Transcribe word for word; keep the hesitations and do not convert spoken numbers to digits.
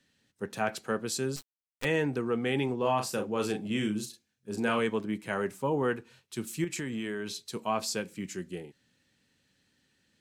for tax purposes, and the remaining loss that wasn't used is now able to be carried forward to future years to offset future gain.